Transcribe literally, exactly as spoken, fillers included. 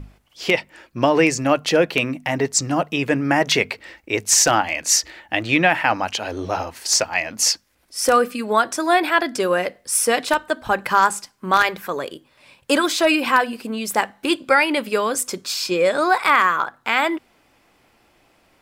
Yeah, Molly's not joking, and it's not even magic. It's science, and you know how much I love science. So if you want to learn how to do it, search up the podcast Mindfully. It'll show you how you can use that big brain of yours to chill out and